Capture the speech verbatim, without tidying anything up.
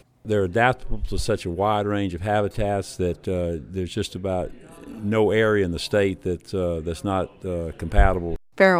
They're adaptable to such a wide range of habitats that uh, there's just about no area in the state that uh, that's not uh, compatible. Farrell